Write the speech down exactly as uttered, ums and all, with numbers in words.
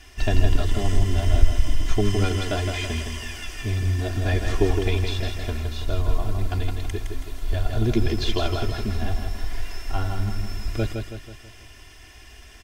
intended on uh, full rotation in uh, about fourteen seconds, so I think I need to be yeah, a little bit slower than that. Um, but, but, but, but